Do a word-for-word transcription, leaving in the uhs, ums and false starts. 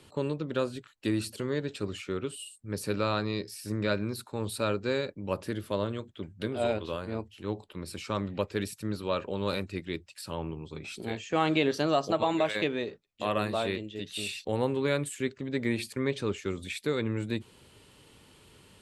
Konuda da birazcık geliştirmeye de çalışıyoruz. Mesela, hani, sizin geldiğiniz konserde bateri falan yoktu, değil mi Evet, Zonguldak'a? Aynen. yoktu. Yoktu. Mesela şu an bir bateristimiz var. Onu entegre ettik sound'umuza işte. Yani şu an gelirseniz aslında Ona bambaşka göre bir aranje live ettik. dinleyeceksiniz. Ondan dolayı yani sürekli bir de geliştirmeye çalışıyoruz işte. Önümüzdeki